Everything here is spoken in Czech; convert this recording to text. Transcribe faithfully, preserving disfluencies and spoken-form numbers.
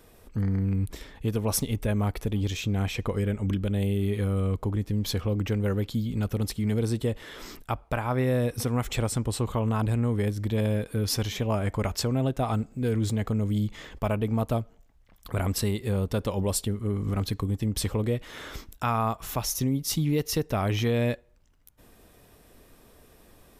Je to vlastně i téma, který řeší náš jako jeden oblíbený uh, kognitivní psycholog John Vervaeke na Toronské univerzitě. A právě zrovna včera jsem poslouchal nádhernou věc, kde se řešila jako racionalita a různě jako nový paradigmata v rámci této oblasti, v rámci kognitivní psychologie. A fascinující věc je ta, že